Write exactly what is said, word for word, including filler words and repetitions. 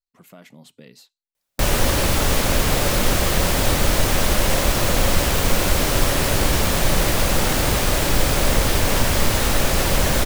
professional space.